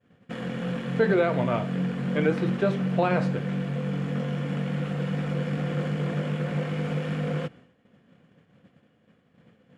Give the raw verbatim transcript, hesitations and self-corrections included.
Figure that one out. And this is just plastic.